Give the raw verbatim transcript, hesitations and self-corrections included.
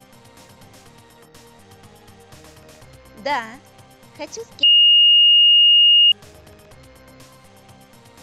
Да, хочу с кем.